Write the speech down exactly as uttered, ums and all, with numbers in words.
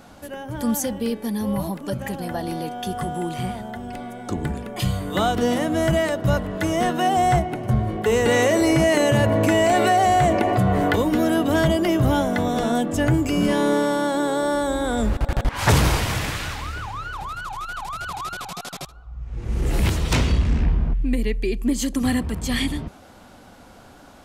तुमसे बेपनाह मोहब्बत करने वाली लड़की कबूल है? कबूल है। वादे मेरे पक्के वे तेरे लिए रखे वे, उम्र भर निभावा चंगिया। मेरे पेट में जो तुम्हारा बच्चा है ना,